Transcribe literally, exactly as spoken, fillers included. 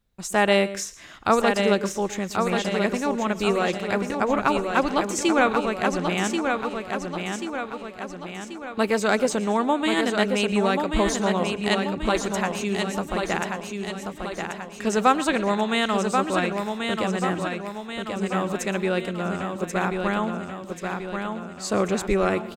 aesthetics. I would aesthetics. like to do like a full transformation. I would like, like I think I would want to be like I would I would I would, I would love to see what I would look like as a man. See what I would look like as a man. See what I would look like as a man. Like as a, I guess a normal man, and then maybe like a Post Malone, and like with tattoos and stuff like that. Tattoos and stuff like that. Because if I'm just like a normal man, I'll just look like like Eminem. Like you know, if it's gonna be like in the the rap realm, the rap realm. So just be like